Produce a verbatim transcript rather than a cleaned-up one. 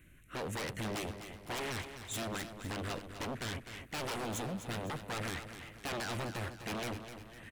Hậu vệ Thăng Bình, Quang Hải, Duy Mạnh, Văn Hậu, Tống Tài, cao thủ Hùng Dũng, Hoàng Bắc, Quang Hải, Tam Đạo Văn Tạc, Tiến Long.